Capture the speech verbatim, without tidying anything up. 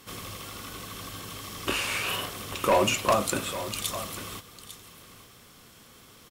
God, just pop this. I'll just pop this.